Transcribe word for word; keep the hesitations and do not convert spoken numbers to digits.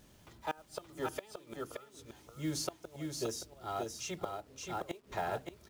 have some of your family, your family use something use this uh, cheap uh, cheap ink pad.